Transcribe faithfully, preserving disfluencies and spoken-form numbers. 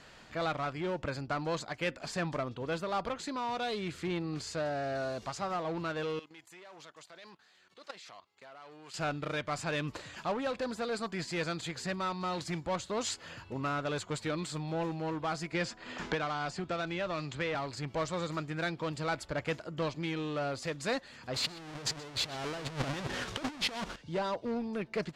que a la ràdio presentant-vos aquest Sempre amb tu. Des de la pròxima hora i fins eh, passada la una del migdia us acostarem tot això que ara us en repassarem. Avui al temps de les notícies ens fixem amb els impostos, una de les qüestions molt, molt bàsiques per a la ciutadania. Doncs bé, els impostos es mantindran congelats per aquest dos mil setze, així decideix l'Ajuntament. Tot això hi ha un capital